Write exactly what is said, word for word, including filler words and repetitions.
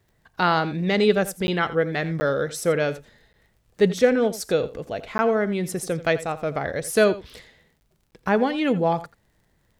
Um, many of us may not remember sort of the general scope of like how our immune system fights off a virus. So I want you to walk